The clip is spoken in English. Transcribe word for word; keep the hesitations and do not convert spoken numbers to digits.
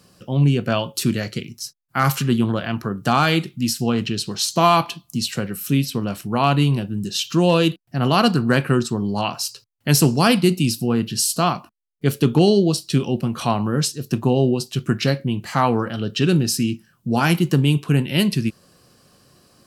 only about two decades. After the Yongle Emperor died, these voyages were stopped, these treasure fleets were left rotting and then destroyed, and a lot of the records were lost. And so why did these voyages stop? If the goal was to open commerce, if the goal was to project Ming power and legitimacy, why did the Ming put an end to these?